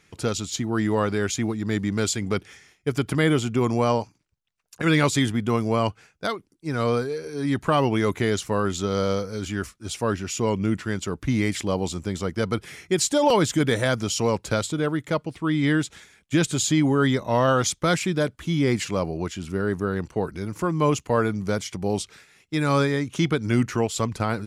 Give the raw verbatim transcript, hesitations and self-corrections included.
test it, see where you are there, see what you may be missing. But if the tomatoes are doing well, everything else seems to be doing well, that, you know, you're probably okay as far as uh, as your as far as your soil nutrients or pH levels and things like that. But it's still always good to have the soil tested every couple, three years just to see where you are, especially that pH level, which is very, very important. And for the most part in vegetables, you know, they keep it neutral sometimes.